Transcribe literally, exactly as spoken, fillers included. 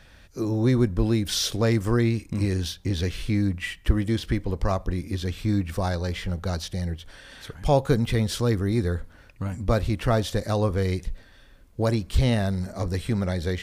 We would believe slavery mm. is is a huge, to reduce people to property is a huge violation of God's standards. That's right. Paul couldn't change slavery either, right. but he tries to elevate what he can of the humanization